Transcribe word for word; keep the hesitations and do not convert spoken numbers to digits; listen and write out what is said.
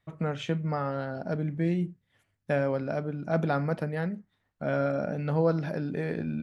بارتنرشيب مع ابل باي، ولا ابل ابل عامه يعني. آه، ان هو